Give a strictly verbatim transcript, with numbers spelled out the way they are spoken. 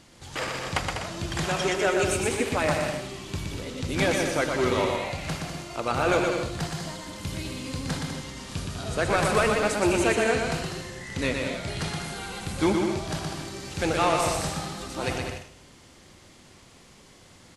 Ich glaube, jetzt am liebsten mitgefeiert. Inga ist halt cool drauf. Aber hallo. Sag mal, hast du eigentlich was von Lisa gehört? Nee. Du? Ich bin raus.